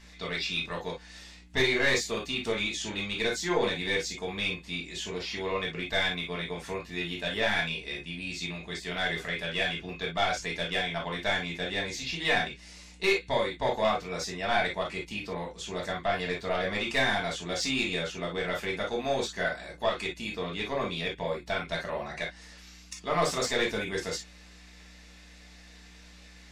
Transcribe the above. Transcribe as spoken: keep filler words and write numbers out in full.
reciproco. Per il resto titoli sull'immigrazione, diversi commenti sullo scivolone britannico nei confronti degli italiani, eh, divisi in un questionario fra italiani punto e basta, italiani napoletani e italiani siciliani, e poi poco altro da segnalare, qualche titolo sulla campagna elettorale americana, sulla Siria, sulla guerra fredda con Mosca, eh, qualche titolo di economia e poi tanta cronaca. La nostra scaletta di questa